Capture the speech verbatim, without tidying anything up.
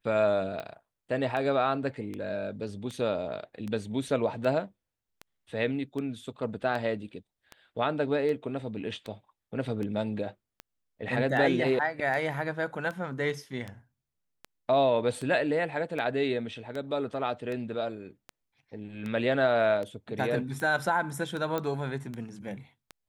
ف تاني حاجة بقى عندك البسبوسة البسبوسة لوحدها، فاهمني، يكون السكر بتاعها هادي كده. وعندك بقى ايه، الكنافة بالقشطة، كنافة بالمانجا، الحاجات انت بقى اللي اي هي. حاجه اي حاجه فيها كنافه دايس فيها. اه بس لا، اللي هي الحاجات العادية، مش الحاجات بقى اللي طالعة ترند بقى، ال- المليانة بتاعت سكريات. البسا بصراحه البيستاشيو ده برضه اوفر ريتد بالنسبه لي.